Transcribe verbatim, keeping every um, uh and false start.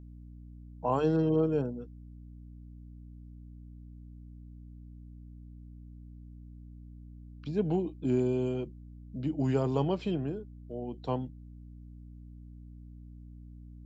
Aynen öyle yani. Bir de bu e, bir uyarlama filmi. O tam